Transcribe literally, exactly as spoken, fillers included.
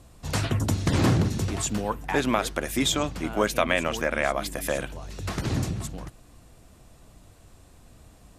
Es más preciso y cuesta menos de reabastecer.